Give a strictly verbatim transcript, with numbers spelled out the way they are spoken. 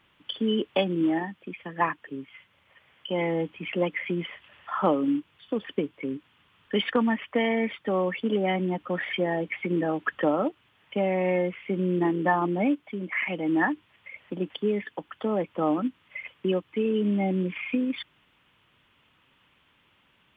כי enia tis rapis, que tis lexis home, sto spiti. Riscomaste sto hiliania cosia exinda octo, que sin andame tin Helena, ilikies octo eton, i opin missis